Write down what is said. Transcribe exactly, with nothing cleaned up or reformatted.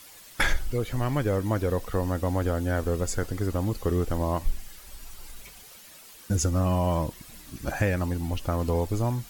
De hogyha már magyar, magyarokról, meg a magyar nyelvről beszéltünk, ezért a múltkor ültem a, ezen a helyen, amit mostanában dolgozom,